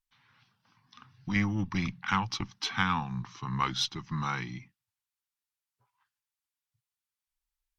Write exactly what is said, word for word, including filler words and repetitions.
We will be out of town for most of May.